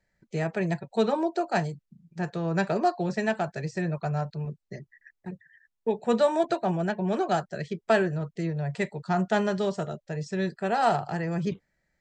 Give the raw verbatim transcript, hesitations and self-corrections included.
で、やっぱりなんか子供とかに、だと、なんかうまく押せなかったりするのかなと思って。こう子供とかもなんか物があったら引っ張るのっていうのは結構簡単な動作だったりするから、あれは引っ